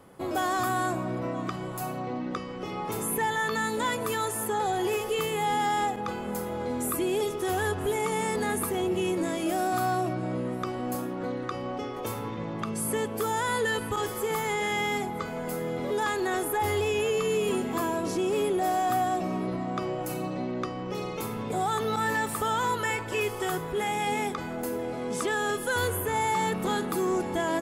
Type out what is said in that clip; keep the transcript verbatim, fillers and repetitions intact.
S'il te plaît, nasengi na yo. C'est toi le potier, nga nazali argile. Donne-moi la forme qui te plaît, je veux être tout à